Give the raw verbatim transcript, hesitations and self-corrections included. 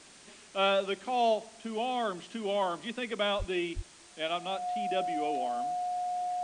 Uh, the call to arms, to arms. You think about the, and I'm not T W O arms,